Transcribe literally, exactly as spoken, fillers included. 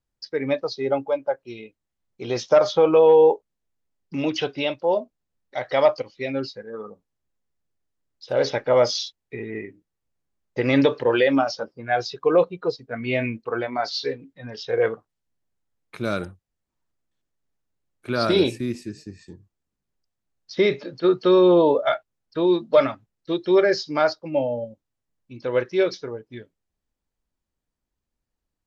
experimentos se dieron cuenta que el estar solo mucho tiempo acaba atrofiando el cerebro, ¿sabes? Acabas eh, teniendo problemas al final psicológicos y también problemas en, en el cerebro. Claro, claro, Sí, sí, sí, sí, sí. sí, tú, tú, tú, ah, tú, bueno, tú, tú eres más como introvertido o extrovertido.